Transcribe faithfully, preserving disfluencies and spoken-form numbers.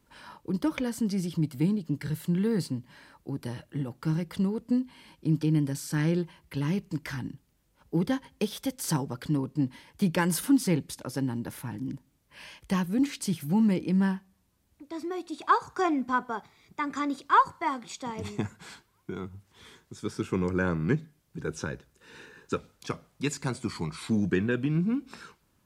Und doch lassen sie sich mit wenigen Griffen lösen oder lockere Knoten, in denen das Seil gleiten kann. Oder echte Zauberknoten, die ganz von selbst auseinanderfallen. Da wünscht sich Wumme immer: Das möchte ich auch können, Papa. Dann kann ich auch Berge steigen. Ja, ja, das wirst du schon noch lernen, nicht? Mit der Zeit. So, schau, jetzt kannst du schon Schuhbänder binden